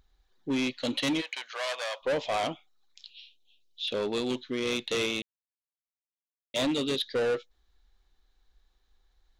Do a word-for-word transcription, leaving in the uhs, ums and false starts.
we continue to draw the profile. So we will create a end of this curve